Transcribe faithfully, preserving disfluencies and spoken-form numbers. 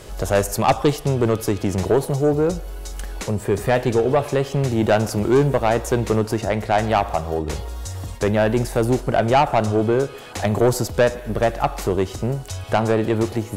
Das heißt, zum Abrichten benutze ich diesen großen Hobel und für fertige Oberflächen, die dann zum Ölen bereit sind, benutze ich einen kleinen Japan-Hobel. Wenn ihr allerdings versucht, mit einem Japan-Hobel ein großes Brett abzurichten, dann werdet ihr wirklich